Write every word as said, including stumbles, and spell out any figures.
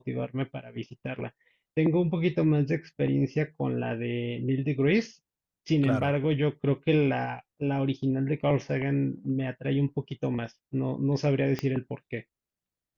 motivarme para visitarla. Tengo un poquito más de experiencia con la de Neil deGrasse, sin Claro. embargo, yo creo que la, la original de Carl Sagan me atrae un poquito más. No, no sabría decir el por qué.